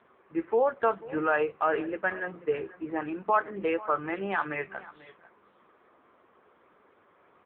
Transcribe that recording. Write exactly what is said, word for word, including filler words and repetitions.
The fourth of July, or Independence Day, is an important day for many Americans.